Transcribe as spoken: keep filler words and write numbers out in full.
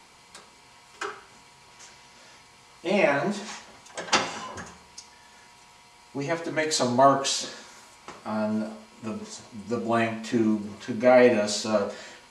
And we have to make some marks on the, the blank tube to guide us. Uh,